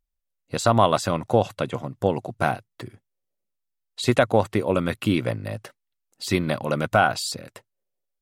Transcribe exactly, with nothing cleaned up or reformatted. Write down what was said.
ja samalla se on kohta, johon polku päättyy. Sitä kohti olemme kiivenneet, sinne olemme päässeet.